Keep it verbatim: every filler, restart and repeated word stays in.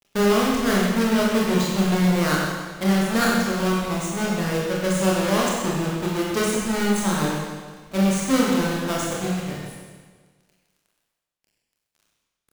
For a long time, criminal figures came in and out, and it was not until long past midnight that they saw the last criminal figure disappear inside, and he screamed on across the entrance.